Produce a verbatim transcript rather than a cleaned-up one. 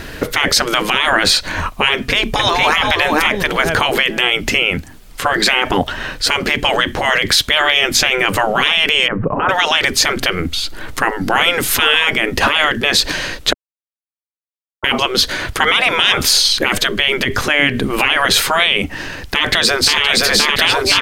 effects of the virus on people who have been infected with covid nineteen. For example, some people report experiencing a variety of unrelated symptoms, from brain fog and tiredness to problems for many months after being declared virus-free. Doctors and scientists don't